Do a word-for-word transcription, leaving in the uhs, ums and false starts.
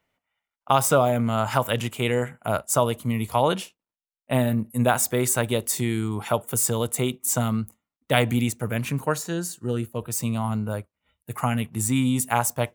Also, I am a health educator at Salt Lake Community College. And in that space, I get to help facilitate some diabetes prevention courses, really focusing on the, the chronic disease aspect